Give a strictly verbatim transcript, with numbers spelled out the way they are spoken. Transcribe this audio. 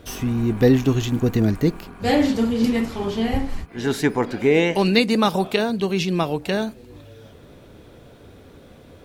Je suis belge d'origine guatémaltèque. Belge d'origine étrangère. Je suis portugais. On est des Marocains d'origine marocaine.